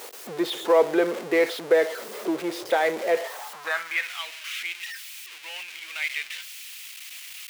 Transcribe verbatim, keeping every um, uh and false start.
This problem dates back to his time at Zambian outfit Roan United.